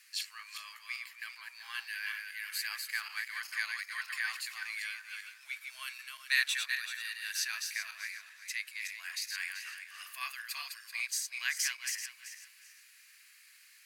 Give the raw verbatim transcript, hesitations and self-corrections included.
It's from uh, we number one, uh, you know, South Callaway, North Callaway, North Cal to the uh, week one matchup with uh, South Callaway taking it last night. Father told her meets Lexington.